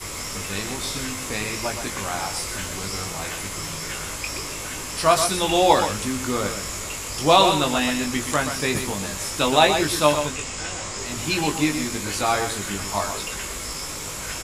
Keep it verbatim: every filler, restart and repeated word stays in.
for they will soon fade like the grass and wither like the green herb. Trust in the Lord and do good. Dwell in the land and befriend faithfulness. Delight yourself in the Lord, and he will give you the desires of your heart.